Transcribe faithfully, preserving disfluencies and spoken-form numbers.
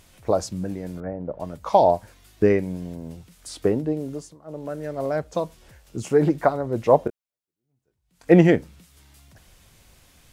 plus million rand on a car, then spending this amount of money on a laptop is really kind of a drop. Anywho,